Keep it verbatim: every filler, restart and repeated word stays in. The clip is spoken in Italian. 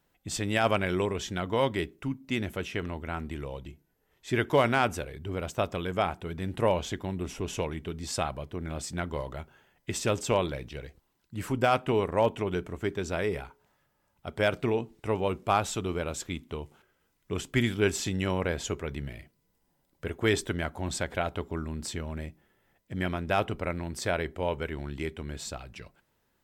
Insegnava nelle loro sinagoghe e tutti ne facevano grandi lodi. Si recò a Nazare, dove era stato allevato, ed entrò, secondo il suo solito, di sabato nella sinagoga e si alzò a leggere. Gli fu dato il rotolo del profeta Isaia. Apertolo, trovò il passo dove era scritto: «Lo Spirito del Signore è sopra di me. Per questo mi ha consacrato con l'unzione e mi ha mandato per annunziare ai poveri un lieto messaggio.